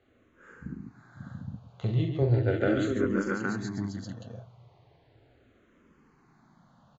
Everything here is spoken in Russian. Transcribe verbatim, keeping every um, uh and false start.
Клипы на итальянском языке.